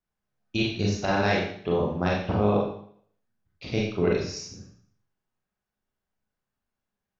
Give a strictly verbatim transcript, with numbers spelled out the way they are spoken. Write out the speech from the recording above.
It is allied to microcachrys.